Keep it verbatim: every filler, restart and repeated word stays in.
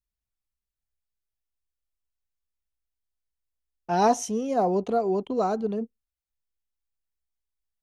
Ah, sim, a outra, o outro lado, né?